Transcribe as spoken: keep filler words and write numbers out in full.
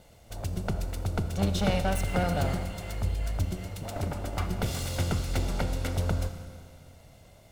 D J Buzz Promo.